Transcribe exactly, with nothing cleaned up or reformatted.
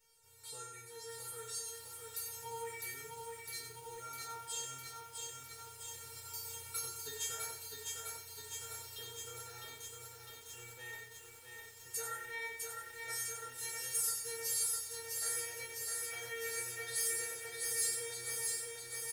Plugins is the first, first. All we do, all we do, hold on, option, option, option. Click the track, the track, the track. Don't show it out, show it out. Join the band, join the band. It's already, it's already, it's already, it's already, it's already, it's already, it's already, it's already, it's already, it's already, it's already, it's already, it's already, it's already,